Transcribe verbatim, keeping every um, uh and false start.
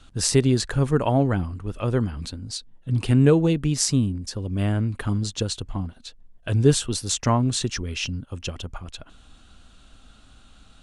The city is covered all round with other mountains, and can no way be seen till a man comes just upon it. And this was the strong situation of Jotapata.